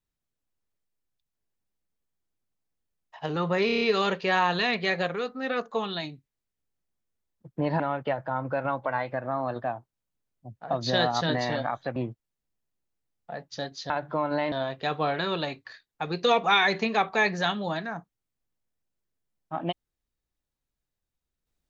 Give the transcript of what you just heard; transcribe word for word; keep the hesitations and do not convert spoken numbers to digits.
Hello भाई। और क्या हाल है? क्या कर रहे हो इतनी रात को ऑनलाइन? मेरा ना, और क्या काम कर रहा हूँ, पढ़ाई कर रहा हूँ हल्का। अब जो अच्छा अच्छा आपने अच्छा। आपसे भी अच्छा अच्छा। आपको ऑनलाइन। अ, क्या पढ़ रहे हो लाइक? अभी तो आप आई थिंक आपका एग्जाम हुआ है ना?